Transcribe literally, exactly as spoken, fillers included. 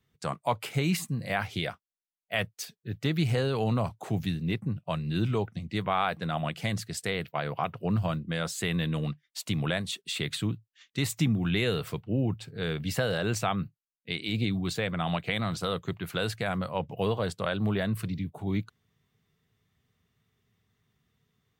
Og casen er her, at det vi havde under covid nitten og nedlukning, det var, at den amerikanske stat var jo ret rundhåndt med at sende nogle stimulans-checks ud. Det stimulerede forbruget. Vi sad alle sammen, ikke i U S A, men amerikanerne sad og købte fladskærme og brødrester og alt muligt andet, fordi de kunne ikke